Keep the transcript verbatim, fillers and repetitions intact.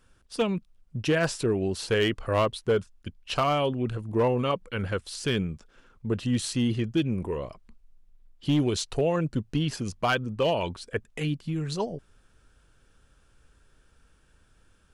Some jester will say, perhaps, that the child would have grown up and have sinned, but you see he didn't grow up. He was torn to pieces by the dogs at eight years old.